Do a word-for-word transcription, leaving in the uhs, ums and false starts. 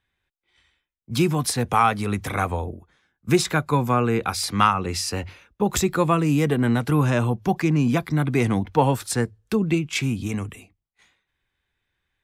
Divoce pádili travou. Vyskakovali a smáli se, pokřikovali jeden na druhého pokyny, jak nadběhnout pohovce tudy či jinudy.